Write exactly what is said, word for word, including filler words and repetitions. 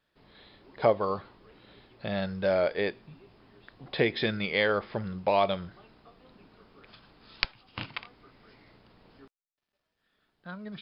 cover, and uh, it takes in the air from the bottom. Now I'm going to